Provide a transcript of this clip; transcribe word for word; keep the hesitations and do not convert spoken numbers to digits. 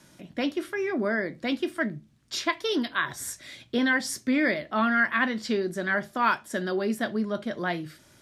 Thank you for your word. Thank you for checking us in our spirit, on our attitudes and our thoughts and the ways that we look at life.